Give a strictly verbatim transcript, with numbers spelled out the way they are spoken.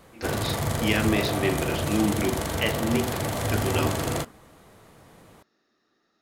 Hi ha més membres d'un grup ètnic que d'un altre.